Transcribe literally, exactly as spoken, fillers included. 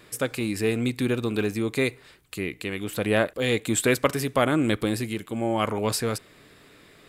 esta que hice en mi Twitter, donde les digo que, que, que me gustaría eh, que ustedes participaran. Me pueden seguir como arroba sebas